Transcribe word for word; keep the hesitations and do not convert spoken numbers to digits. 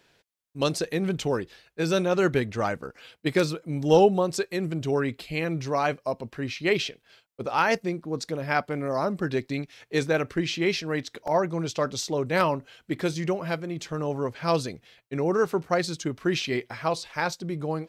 Months of inventory is another big driver, because low months of inventory can drive up appreciation. But I think what's going to happen, or I'm predicting, is that appreciation rates are going to start to slow down because you don't have any turnover of housing. In order for prices to appreciate, a house has to be going